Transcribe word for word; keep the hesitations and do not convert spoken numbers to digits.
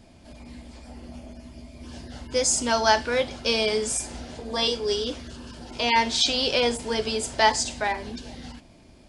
This snow leopard is Laylee, and she is Libby's best friend.